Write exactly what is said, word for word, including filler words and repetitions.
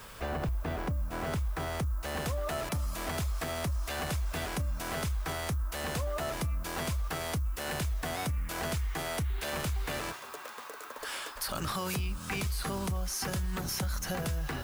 تنهایی بی تو واسه من سخته